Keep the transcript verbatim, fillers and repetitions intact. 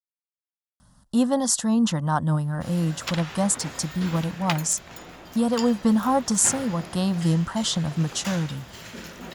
Even a stranger not knowing her age would have guessed it to be what it was, yet it would have been hard to say what gave the impression of maturity.